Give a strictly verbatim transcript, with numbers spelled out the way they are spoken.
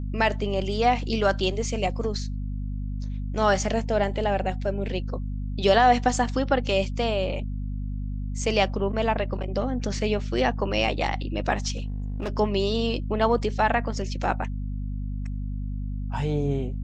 Martín Elías y lo atiende Celia Cruz. No, ese restaurante la verdad fue muy rico. Yo la vez pasada fui porque este Celia Cruz me la recomendó, entonces yo fui a comer allá y me parché. Me comí una botifarra con salchipapa. Ay,